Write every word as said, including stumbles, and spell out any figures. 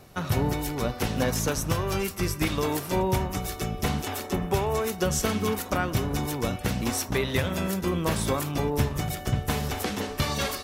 Na rua, nessas noites de louvor, o boi dançando pra lua, espelhando nosso amor.